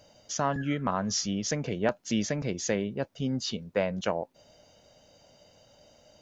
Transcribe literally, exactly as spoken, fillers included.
生於晚市星期一至星期四一天前訂座